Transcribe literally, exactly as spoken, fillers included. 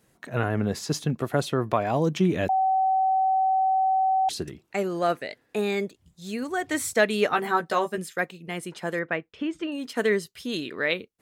and I'm an assistant professor of biology at University. I love it. And you led this study on how dolphins recognize each other by tasting each other's pee, right?